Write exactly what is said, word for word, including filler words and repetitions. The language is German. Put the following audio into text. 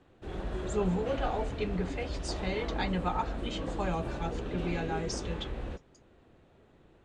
So wurde auf dem Gefechtsfeld eine beachtliche Feuerkraft gewährleistet.